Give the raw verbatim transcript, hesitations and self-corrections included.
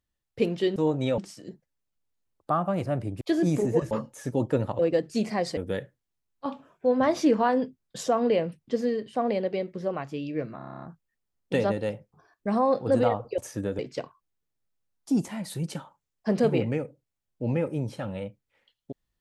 平均说你有值，八方也算平均，就是意思是我吃过更好有一个荠菜水，对不对？哦，我蛮喜欢双连，就是双连那边不是有马偕医院吗？对对对，然后那边有吃的水饺，荠菜水饺很特别，我没有我没有印象哎。